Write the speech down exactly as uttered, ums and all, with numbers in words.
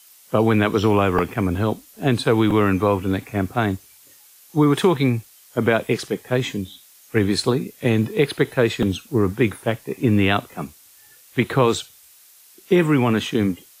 But when that was all over, I'd come and help. And so we were involved in that campaign. We were talking about expectations previously, and expectations were a big factor in the outcome because everyone assumed